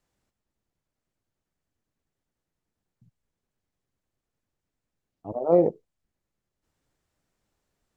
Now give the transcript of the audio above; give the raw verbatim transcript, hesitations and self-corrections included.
على رايك.